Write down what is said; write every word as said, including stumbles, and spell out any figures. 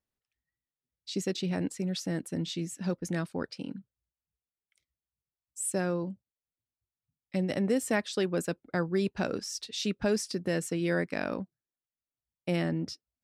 She said she hadn't seen her since, and she's Hope is now fourteen. So, and and this actually was a, a repost. She posted this a year ago, and